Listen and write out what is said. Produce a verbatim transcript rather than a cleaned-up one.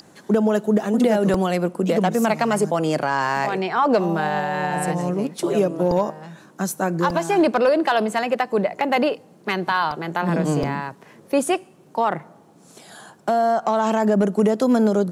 Udah mulai kudaan udah, juga udah mulai berkuda. Tapi mereka masih poni ride. Poni, oh gemes. Oh, lucu ya, Bo. Astaga. Apa sih yang diperluin kalau misalnya kita kuda? Kan tadi mental, mental hmm. harus siap. Fisik, core. Uh, olahraga berkuda tuh menurut